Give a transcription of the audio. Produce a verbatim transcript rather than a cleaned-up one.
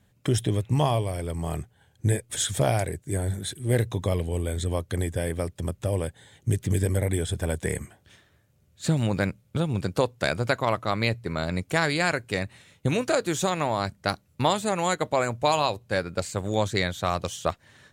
pystyvät maalailemaan ne sfäärit ja verkkokalvoillensa, vaikka niitä ei välttämättä ole, miten me radiossa täällä teemme. Se on muuten, se on muuten totta, ja tätä kun alkaa miettimään, niin käy järkeen. Ja mun täytyy sanoa, että mä oon saanut aika paljon palautteita tässä vuosien saatossa